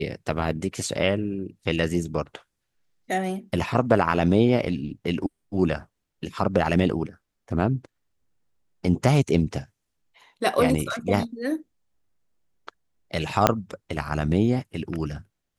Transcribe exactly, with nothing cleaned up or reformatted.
طب هديك سؤال في اللذيذ برضه. تمام. الحرب العالمية ال- الأولى الحرب العالمية الأولى، تمام، انتهت إمتى؟ لا، قولي يعني السؤال تاني ليها كده. الحرب العالمية الأولى